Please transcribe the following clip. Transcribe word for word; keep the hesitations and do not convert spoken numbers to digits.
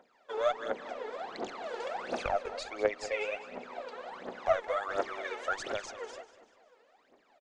two eighteen, Harbor Road, the first class.